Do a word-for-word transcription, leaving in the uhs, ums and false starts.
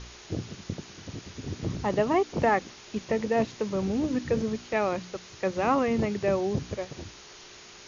А давай так, и тогда чтобы музыка звучала, чтоб сказала иногда утро.